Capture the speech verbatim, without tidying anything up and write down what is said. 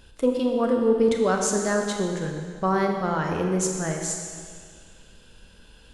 thinking what it will be to us and our children by and by in this place.